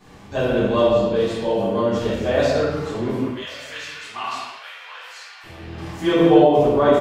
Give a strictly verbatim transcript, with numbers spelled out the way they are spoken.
competitive levels of baseball, the runners get faster, so we want to be as efficient as possible to make plays. Field the ball with the right